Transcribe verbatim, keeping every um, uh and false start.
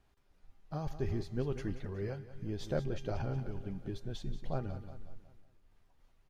After his military career, he established a home-building business in Plano.